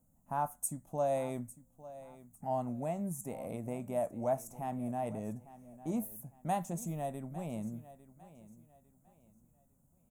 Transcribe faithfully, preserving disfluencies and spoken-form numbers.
have to play on Wednesday. They get West Ham United. If Manchester United win,